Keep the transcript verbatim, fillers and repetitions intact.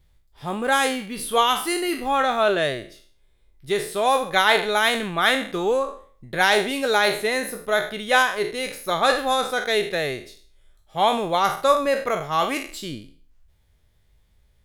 हमरा ई विश्वासे नहि भऽ रहल अछि जे सब गाइडलाइन मानितो ड्राइविंग लाइसेंस प्रक्रिया एतेक सहज भऽ सकैत अछि। हम वास्तवमे प्रभावित छी!